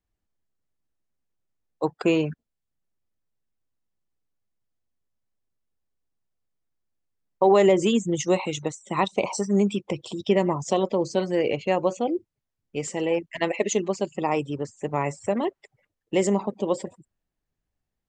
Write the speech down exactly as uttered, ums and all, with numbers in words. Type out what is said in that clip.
أوكي. هو لذيذ مش وحش، بس عارفة إحساس إن أنتي بتاكليه كده مع سلطة، والسلطة يبقى فيها بصل. يا سلام، أنا ما بحبش البصل في العادي، بس مع السمك لازم أحط بصل.